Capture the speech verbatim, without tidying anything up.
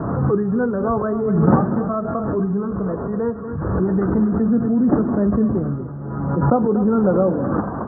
Original लगा हुआ है, ये एग्जॉस्ट के साथ सब ओरिजिनल कनेक्टेड है। ये देखें नीचे से पूरी सस्पेंशन चेंज है, सब ओरिजिनल लगा हुआ है।